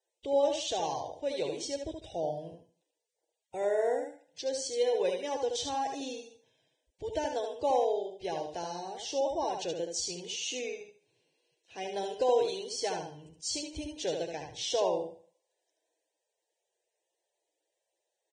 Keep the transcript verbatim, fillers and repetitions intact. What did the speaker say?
多少会有一些不同，而这些微妙的差异不但能够表达说话者的情绪，还能够影响倾听者的感受。